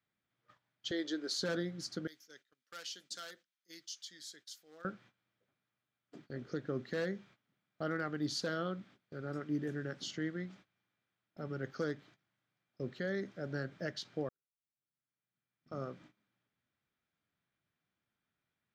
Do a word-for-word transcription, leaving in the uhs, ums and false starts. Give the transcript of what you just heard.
Changing the settings to make the compression type H two sixty-four. And click OK. I don't have any sound, and I don't need internet streaming. I'm going to click OK, and then export. Um,